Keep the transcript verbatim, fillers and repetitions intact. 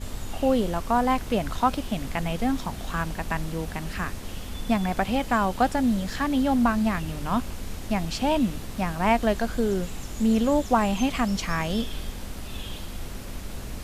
คุยแล้วก็แลกเปลี่ยนข้อคิดเห็นกันในเรื่องของความกตัญญูกันค่ะอย่างในประเทศเราก็จะมีค่านิยมบางอย่างอยู่เนาะอย่างเช่นอย่างแรกเลยก็คือมีลูกไวให้ทันใช้